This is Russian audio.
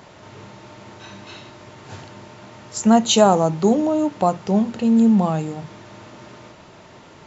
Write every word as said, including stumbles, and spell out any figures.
сначала думаю потом принимаю